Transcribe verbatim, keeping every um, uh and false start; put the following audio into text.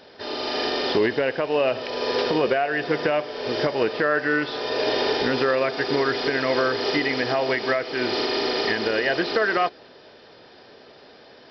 So we've got a couple of couple of batteries hooked up, a couple of chargers. There's our electric motor spinning over, feeding the Hellwig brushes, and uh, yeah, this started off